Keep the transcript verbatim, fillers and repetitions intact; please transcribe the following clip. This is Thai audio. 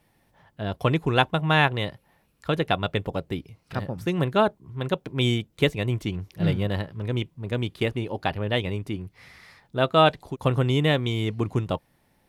คนที่คุณรักมากๆเนี่ยเขาจะกลับมาเป็นปกติซึ่งมันก็มันก็มีเคสอย่างนั้นจริงๆอะไรเงี้ยนะฮะมันก็มีมันก็มีเคสมีโอกาสที่มันได้อย่างนั้นจริงๆแล้วก็คนคนนี้เนี่ยมีบุญคุณต่อ